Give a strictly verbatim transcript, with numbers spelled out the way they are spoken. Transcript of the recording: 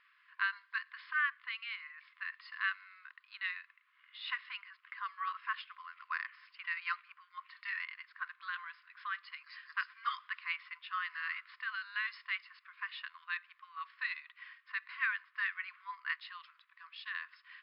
Um, but the sad thing is that, um, you know, chefing has become rather fashionable in the West. You know, young people want to do it and it's kind of glamorous and exciting. That's not the case in China. It's still a low-status profession, although people love food. So parents don't really want their children to become chefs.